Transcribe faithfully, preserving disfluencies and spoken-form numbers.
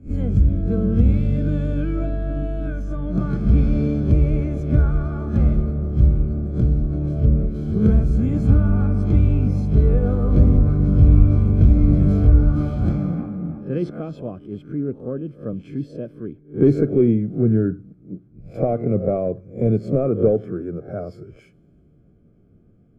Today's crosswalk is pre-recorded from Truth Set Free. Basically, when you're talking about, and it's not adultery in the passage,